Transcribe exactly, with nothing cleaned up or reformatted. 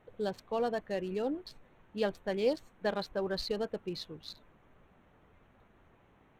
l'escola de carillons i els tallers de restauració de tapissos.